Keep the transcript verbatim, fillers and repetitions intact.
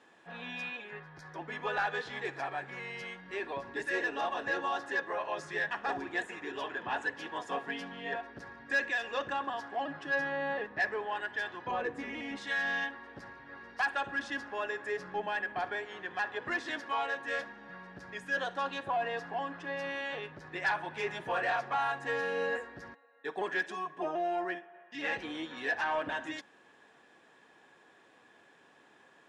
Some people have a shit, they They go, they say the love will never take bro us here. But we can see they love them as they keep on suffering here. Take a look at my country. Everyone a turn to politician. Pastor preaching politics, woman and papa in the market preaching politics. Instead of talking for their country, they advocating for their parties. The country too boring. Yeah, in, yeah, out, nothing.